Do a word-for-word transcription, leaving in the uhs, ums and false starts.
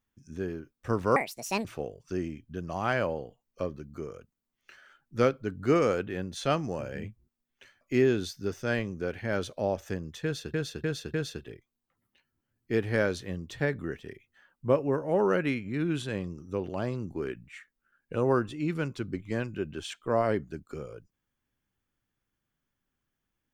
the perverse, the sinful, the denial of the good. The, the good, in some way, is the thing that has authenticity. It has integrity. But we're already using the language, in other words, even to begin to describe the good.